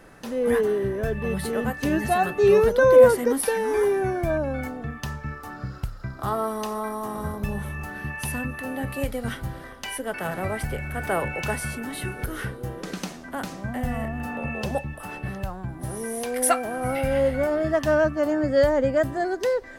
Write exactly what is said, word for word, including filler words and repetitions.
ねえ、あれ面白がって皆様動画撮っていらっしゃいますよ。あーもうさんぷんだけでは姿を現して肩をお貸ししましょうか。あ、えー、おもくそだかわかりました。ありがとうございます。